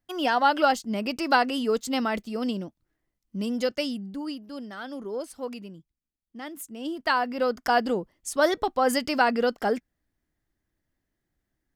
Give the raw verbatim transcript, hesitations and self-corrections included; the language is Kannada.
ಏನ್ ಯಾವಾಗ್ಲೂ ಅಷ್ಟ್ ನೆಗೆಟಿವ್ ಆಗೇ ಯೋಚ್ನೆ ಮಾಡ್ತೀಯೋ ನೀನು? ನಿನ್ಜೊತೆ ಇದ್ದೂ ಇದ್ದೂ ನಾನೂ ರೋಸ್ ಹೋಗಿದೀನಿ. ನನ್ ಸ್ನೇಹಿತ ಆಗಿರೋದ್ಕಾದ್ರೂ ಸ್ವಲ್ಪ ಪಾಸಿಟಿವ್ ಆಗಿರೋದ್ ಕಲ್ತ್ಕೋ.